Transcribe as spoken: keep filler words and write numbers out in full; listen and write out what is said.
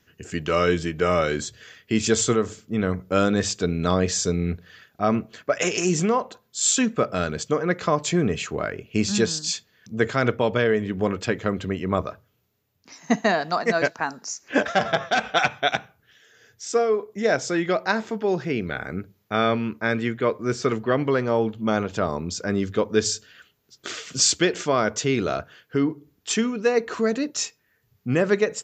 if he dies, he dies. He's just sort of, you know, earnest and nice, and um, but he's not super earnest, not in a cartoonish way. He's mm. just the kind of barbarian you'd want to take home to meet your mother. Not in those pants. So, yeah, so you got affable He-Man, um, and you've got this sort of grumbling old man-at-arms, and you've got this Spitfire Teela, who, to their credit, never gets